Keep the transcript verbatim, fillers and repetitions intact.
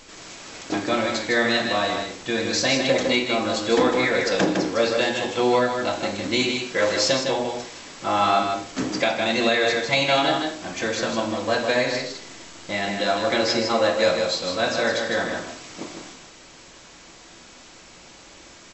I'm going to experiment by doing the same technique on this door here. It's a, it's a residential door, nothing unique, fairly simple. Um, it's got many layers of paint on it. I'm sure some of them are lead based. And uh, we're going to see how that goes. So that's our experiment.